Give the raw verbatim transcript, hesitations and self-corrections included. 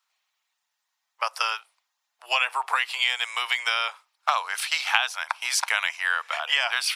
About the whatever breaking in and moving the... Oh, if he hasn't, he's going to hear about it. Yeah. There's